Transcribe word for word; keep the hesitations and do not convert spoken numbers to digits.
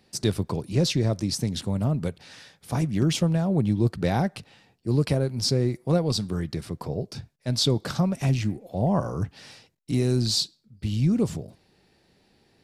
it's difficult. Yes, you have these things going on, but five years from now, when you look back, you'll look at it and say, well, that wasn't very difficult. And so come as you are is beautiful.